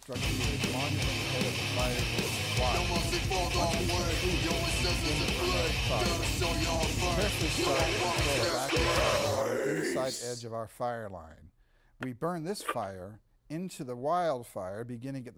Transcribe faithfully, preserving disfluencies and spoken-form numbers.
Structure is long as the head of the fire is wide. No more sleep all the way. Your ancestors in play. Gonna show you all first. Carefully start the inside edge of our fire line. We burn this fire into the wildfire beginning at the